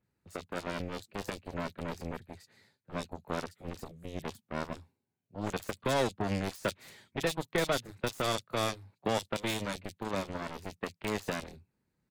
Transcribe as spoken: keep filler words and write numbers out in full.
Sitten meillä on myös kesänkin aikana esimerkiksi tämän kuun kahdeskymmenesviides päivä Uudessa Kaupungissa. Miten kun kevät tässä alkaa kohta viimeinkin tulemaan ja sitten kesä, niin